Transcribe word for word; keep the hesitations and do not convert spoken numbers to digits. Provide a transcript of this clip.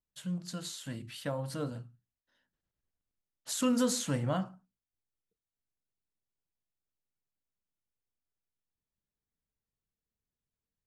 顺着水飘着的，顺着水吗？